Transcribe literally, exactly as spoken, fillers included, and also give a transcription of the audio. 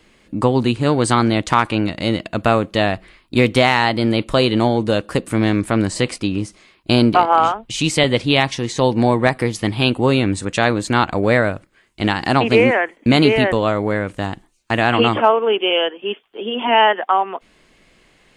Goldie Hill was on there talking in, about uh, your dad, and they played an old uh, clip from him from the sixties, and uh-huh. she said that he actually sold more records than Hank Williams, which I was not aware of, and I, I don't he think did. many he people did. are aware of that. I, I don't he know. He totally did. He he had um